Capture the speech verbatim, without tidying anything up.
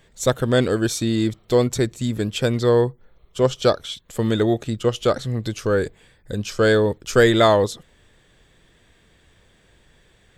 Sacramento received Dante DiVincenzo, Josh Jackson from Milwaukee, Josh Jackson from Detroit, and Trey, Trey Lyles